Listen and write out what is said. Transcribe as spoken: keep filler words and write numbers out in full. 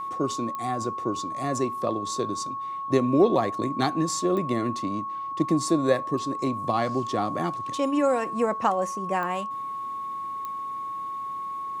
person as a person, as a fellow citizen, they're more likely, not necessarily guaranteed, to consider that person a viable job applicant. Jim, you're a, you're a policy guy.